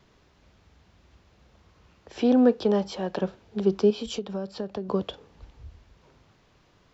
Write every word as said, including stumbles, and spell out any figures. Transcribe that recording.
фильмы кинотеатров две тысячи двадцатый год